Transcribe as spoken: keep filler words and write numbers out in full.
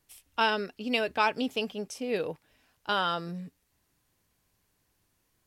um, you know, it got me thinking too. Um,